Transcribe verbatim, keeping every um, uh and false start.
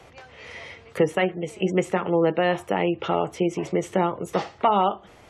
because they've missed, he's missed out on all their birthday parties, he's missed out and stuff. But